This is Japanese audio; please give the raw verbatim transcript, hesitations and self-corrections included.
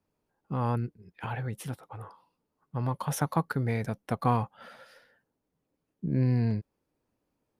あん、あれはいつだったかな。雨傘革命だったか。うーん。